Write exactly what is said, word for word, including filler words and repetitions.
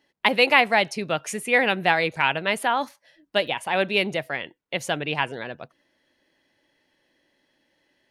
I think I've read two books this year and I'm very proud of myself. But yes, I would be indifferent if somebody hasn't read a book.